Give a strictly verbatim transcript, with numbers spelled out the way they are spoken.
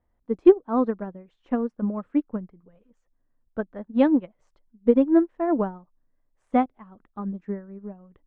The two elder brothers chose the more frequented ways, but the youngest, bidding them farewell, set out on the dreary road.